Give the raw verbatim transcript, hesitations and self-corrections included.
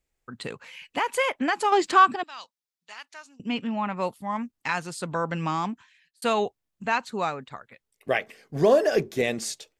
or two. That's it. And that's all he's talking about. That doesn't make me want to vote for him as a suburban mom. So that's who I would target. Right. Run against